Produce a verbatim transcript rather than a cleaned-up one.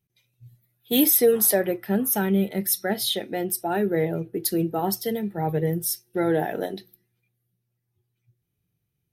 He soon started consigning express shipments by rail between Boston and Providence, Rhode Island.